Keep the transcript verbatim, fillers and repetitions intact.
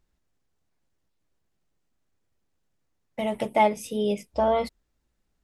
Pero ¿qué tal si es todo